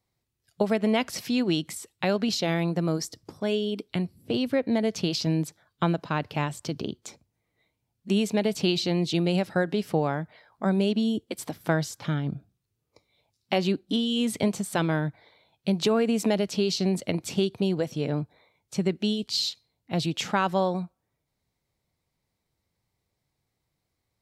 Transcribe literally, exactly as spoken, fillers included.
Over the next few weeks, I will be sharing the most played and favorite meditations on the podcast to date. These meditations you may have heard before, or maybe it's the first time. As you ease into summer, enjoy these meditations and take me with you to the beach, as you travel,